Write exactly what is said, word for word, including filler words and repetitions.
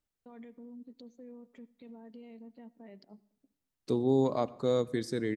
Order करूँगी तो फिर वो ट्रिप के बाद ही आएगा, क्या फायदा। तो वो आपका फिर से रेट